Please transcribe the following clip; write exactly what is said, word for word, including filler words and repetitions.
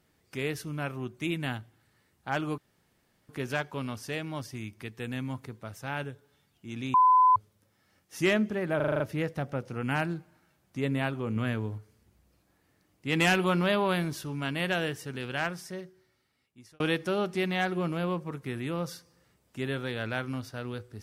que es una rutina, algo que ya conocemos y que tenemos que pasar y listo. Siempre la fiesta patronal tiene algo nuevo. Tiene algo nuevo en su manera de celebrarse y sobre todo tiene algo nuevo porque Dios quiere regalarnos algo especial.